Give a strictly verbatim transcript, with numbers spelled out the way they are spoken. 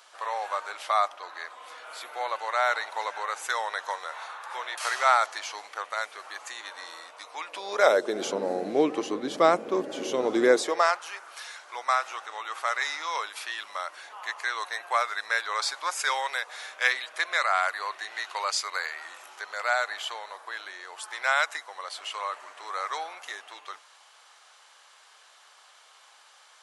Prova del fatto che si può lavorare in collaborazione con, con i privati su importanti obiettivi di, di cultura e quindi sono molto soddisfatto. Ci sono diversi omaggi. L'omaggio che voglio fare io, il film che credo che inquadri meglio la situazione, è Il Temerario di Nicolas Rey. I temerari sono quelli ostinati, come l'assessore alla cultura Ronchi e tutto il